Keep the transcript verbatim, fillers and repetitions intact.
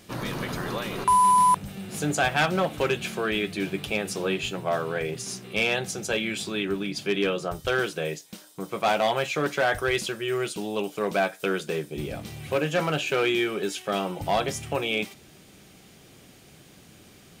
in victory lane. Since I have no footage for you due to the cancellation of our race, and since I usually release videos on Thursdays, I'm going to provide all my short track racer viewers with a little throwback Thursday video. Footage I'm going to show you is from August twenty-eighth,